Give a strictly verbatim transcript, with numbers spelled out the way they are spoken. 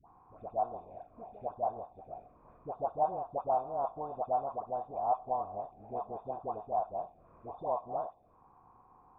विद्यालय है, विद्यालय अस्पताल। तो सरकारी अस्पताल में आपको ये बताना पड़ता है कि आप कौन है, जो पेशेंट को लेकर आता है उससे अपना